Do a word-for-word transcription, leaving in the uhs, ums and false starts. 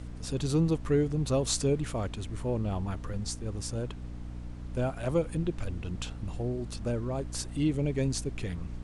The citizens have proved themselves sturdy fighters before now, my prince, the other said. They are ever independent, and hold to their rights even against the king.